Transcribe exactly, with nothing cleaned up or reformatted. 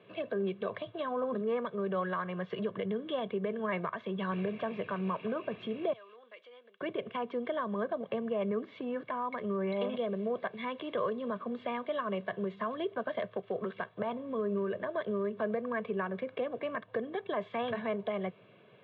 Theo từng nhiệt độ khác nhau luôn. Mình nghe mọi người đồn lò này mà sử dụng để nướng gà thì bên ngoài vỏ sẽ giòn, bên trong sẽ còn mọng nước và chín đều luôn. Vậy cho nên mình quyết định khai trương cái lò mới và một em gà nướng siêu to mọi người. Em gà mình mua tận hai ký rưỡi nhưng mà không sao, cái lò này tận mười sáu lít và có thể phục vụ được tận ba đến mười người lận đó mọi người. Phần bên ngoài thì lò được thiết kế một cái mặt kính rất là sang và hoàn toàn là